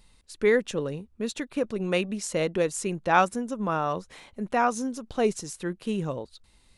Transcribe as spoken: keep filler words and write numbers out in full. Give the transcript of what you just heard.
Spiritually, Mister Kipling may be said to have seen thousands of miles and thousands of places through keyholes.